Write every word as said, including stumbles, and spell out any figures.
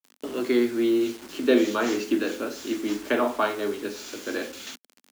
okay we keep that in mind we skip that first if we cannot find then we just circle that